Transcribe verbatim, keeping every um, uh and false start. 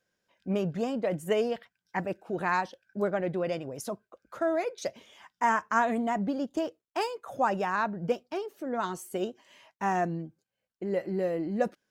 mais bien de dire avec courage, we're going to do it anyway. So, courage a, a une habilité incroyable d'influencer euh, le, le,